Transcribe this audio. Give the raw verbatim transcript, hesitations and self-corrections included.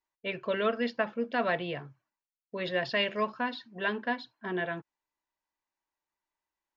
El color de esta fruta varía, pues las hay rojas, blancas, anaranjadas.